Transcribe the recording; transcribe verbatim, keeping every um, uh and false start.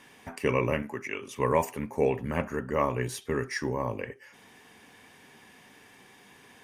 vernacular languages were often called madrigali spirituali.